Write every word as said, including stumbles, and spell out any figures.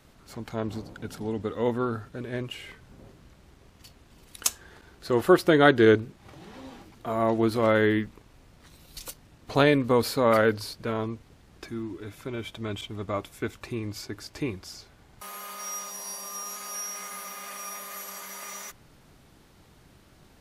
Sometimes it's a little bit over an inch. So first thing I did uh, was I planed both sides down to a finished dimension of about fifteen sixteenths.